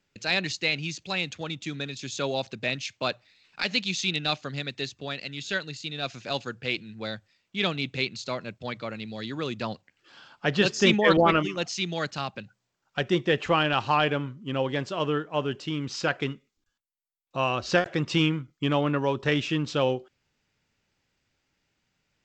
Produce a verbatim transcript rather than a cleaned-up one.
I understand he's playing twenty-two minutes or so off the bench, but I think you've seen enough from him at this point, and you've certainly seen enough of Elfrid Payton where you don't need Payton starting at point guard anymore. You really don't. I just let's think see more they want quickly. Him, let's see more Toppin. I think they're trying to hide him, you know, against other other teams' second uh, second team, you know, in the rotation. So